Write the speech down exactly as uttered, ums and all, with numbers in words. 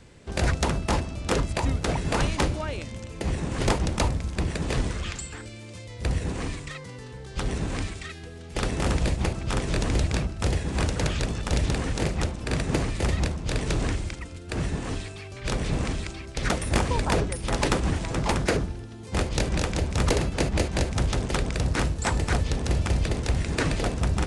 Let's do this. I ain't playing.